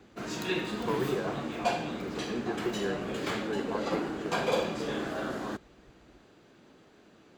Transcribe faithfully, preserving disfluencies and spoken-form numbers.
Korea is a major figure in the century of architecture.